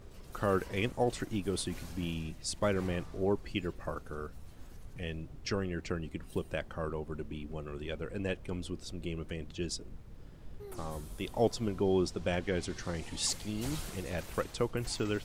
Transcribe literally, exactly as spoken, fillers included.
card and alter ego, so you could be Spider-Man or Peter Parker, and during your turn you could flip that card over to be one or the other, and that comes with some game advantages. And um, the ultimate goal is the bad guys are trying to scheme and add threat tokens to their